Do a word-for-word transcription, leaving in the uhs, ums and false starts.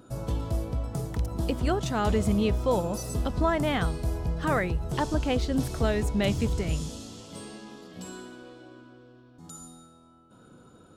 If your child is in Year four, apply now. Hurry, applications close May fifteenth.